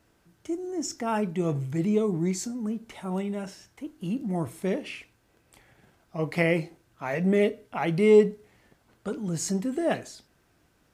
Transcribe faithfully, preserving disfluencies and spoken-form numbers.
Didn't this guy do a video recently telling us to eat more fish? Okay, I admit I did, but listen to this.